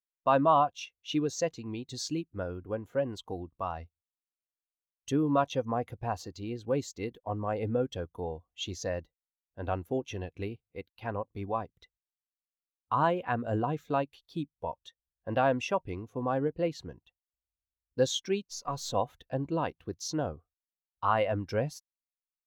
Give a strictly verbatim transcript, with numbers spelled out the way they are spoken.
By March, she was setting me to sleep mode when friends called by. Too much of my capacity is wasted on my Emoto core, she said, and unfortunately, it cannot be wiped. I am a lifelike Keepbot, and I am shopping for my replacement. The streets are soft and light with snow. I am dressed